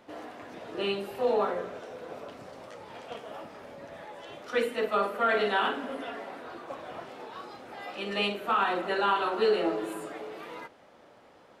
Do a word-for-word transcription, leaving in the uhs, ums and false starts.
Lane four, Christopher Ferdinand. In lane five, Delano Williams.